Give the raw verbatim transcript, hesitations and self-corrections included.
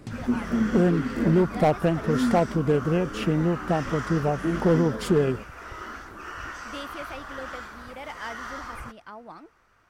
în lupta pentru statul de drept și în lupta împotriva corupției.